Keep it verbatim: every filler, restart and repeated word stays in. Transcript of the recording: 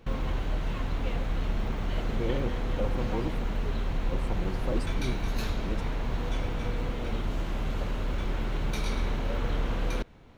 É o famoso, é o famoso faz tudo.